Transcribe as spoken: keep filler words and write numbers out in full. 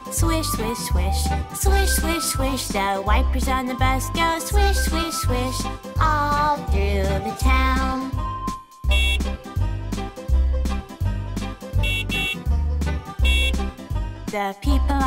Swish, swish, swish, swish, swish, swish. The wipers on the bus go swish, swish, swish, all through the town. The people